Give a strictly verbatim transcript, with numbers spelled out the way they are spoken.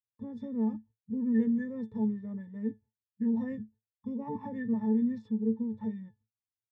सरासनस्रा बड'लेण्डनि राजथावनि जानायलाय बेवहाय गोबां हारि माहारिनि सुबुंफोर थायो।